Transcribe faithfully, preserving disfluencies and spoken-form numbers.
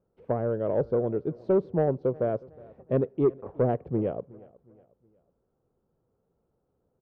firing on all cylinders. It's so small and so fast, and it cracked me up.